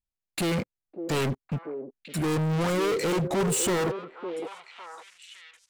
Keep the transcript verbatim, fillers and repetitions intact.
que te, te mueve el cursor